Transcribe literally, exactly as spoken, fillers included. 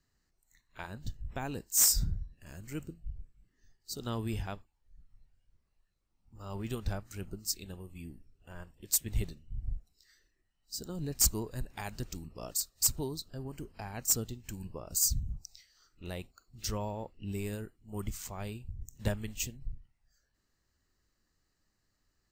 and palettes and ribbon. So now we have uh, we don't have ribbons in our view and it's been hidden. So now let's go and add the toolbars. Suppose I want to add certain toolbars like draw, layer, modify, dimension.